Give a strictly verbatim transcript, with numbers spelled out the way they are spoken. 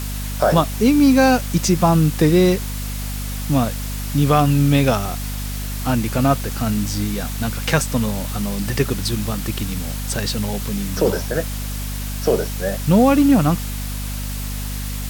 はい、まあエミがいちばん手で、まあにばんめがアンリかなって感じやん。なんかキャストのあの出てくる順番的にも最初のオープニングのそうですねそうですねの割にはなんか